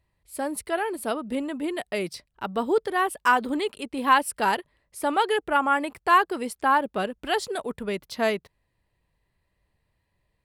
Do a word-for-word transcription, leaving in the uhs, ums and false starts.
संस्करणसब भिन्न भिन्न अछि आ बहुत रास आधुनिक इतिहासकार समग्र प्रामाणिकताक विस्तार पर प्रश्न उठबैत छथि।